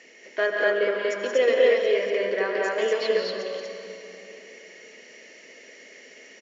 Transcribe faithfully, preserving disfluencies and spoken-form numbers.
dar problemas y prevenir accidentes graves en los usuarios.